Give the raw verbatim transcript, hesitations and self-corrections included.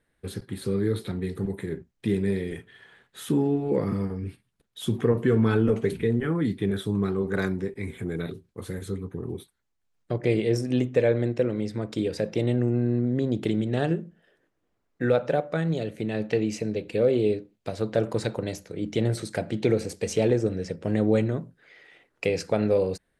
los episodios también como que tiene su, am, su propio malo pequeño y tienes un malo grande en general. O sea, eso es lo que me gusta. Ok, es literalmente lo mismo aquí. O sea, tienen un mini criminal, lo atrapan y al final te dicen de que, oye, pasó tal cosa con esto. Y tienen sus capítulos especiales donde se pone bueno, que es cuando